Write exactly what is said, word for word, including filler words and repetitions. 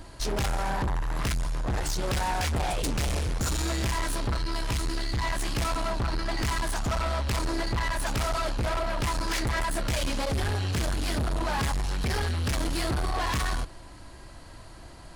You are, what you are, baby. Womanizer, woman, womanizer, you're a womanizer, oh, womanizer, oh, you're a womanizer, baby. You, you, you are, you, you, you are.